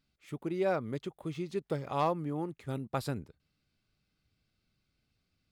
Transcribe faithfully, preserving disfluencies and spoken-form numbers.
شُکریہ، مےٚ چھےٚ خوشی زِ تۄہہ آو میون کھٮ۪ن پسند۔